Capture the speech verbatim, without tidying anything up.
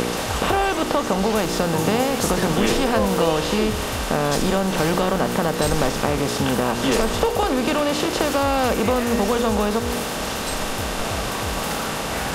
수요일부터 경고가 있었는데 그것을 무시한 것이 어, 이런 결과로 나타났다는 말씀 알겠습니다. 예. 그러니까 수도권 위기론의 실체가 이번 보궐선거에서